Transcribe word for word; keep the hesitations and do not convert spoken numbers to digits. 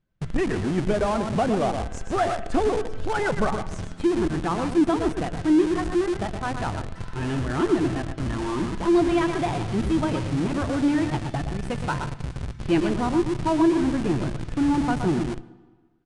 Bigger when you bet on Money Line, Spread, Totals, Player Props. two hundred dollars in bonus bets when new customers bet five dollars. I know where I'm going to bet from now on. Download the app today and see why it's never ordinary at Bet three sixty-five. Gambling problem? Call one eight hundred gambler. twenty-one plus only.